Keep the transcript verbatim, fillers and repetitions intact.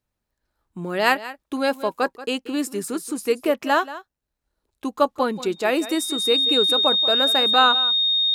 म्हळ्यार तुवें फकत एकवीस दिसूच सुसेग घेतला? तुका पंचेचाळीस दीस सुसेग घेवचो पडटलो सायबा.